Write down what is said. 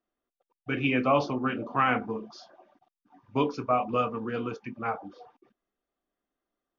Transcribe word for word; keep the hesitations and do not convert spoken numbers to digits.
but he has also written crime books, books about love, and realistic novels.